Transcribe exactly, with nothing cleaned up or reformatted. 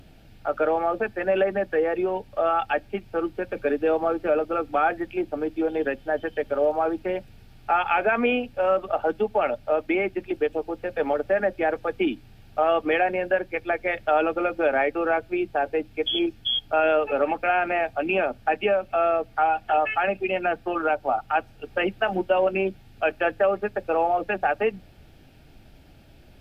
કરવામાં આવશે. તેને લઈને તૈયારીઓ આજથી જ શરૂ છે તે કરી દેવામાં આવી છે. અલગ અલગ બાર જેટલી સમિતિઓની રચના છે તે કરવામાં આવી છે. આગામી હજુ પણ બે જેટલી બેઠકો છે તે મળશે ને ત્યાર પછી મેળાની અંદર કેટલાક અલગ અલગ રાઇડો રાખવી, સાથે જ કેટલી રમકડા અને અન્ય ખાદ્ય ખાણીપીણીના સ્ટોલ રાખવા, આ સહિતના મુદ્દાઓની ચર્ચાઓ છે તે કરવામાં આવશે. સાથે જ